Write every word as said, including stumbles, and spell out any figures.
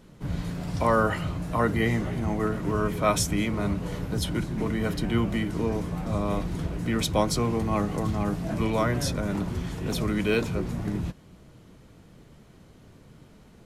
Our our game, you know, we're we're a fast team, and that's what we have to do. Be we'll, uh, be responsible on our on our blue lines, and that's what we did.